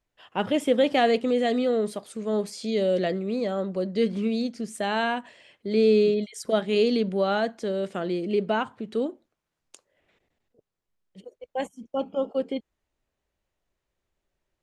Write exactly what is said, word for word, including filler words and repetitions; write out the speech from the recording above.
Après, c'est vrai qu'avec mes amis, on sort souvent aussi euh, la nuit, hein, boîte de nuit, tout ça, les, les soirées, les boîtes, euh, enfin les, les bars plutôt. Je sais pas si toi, de ton côté.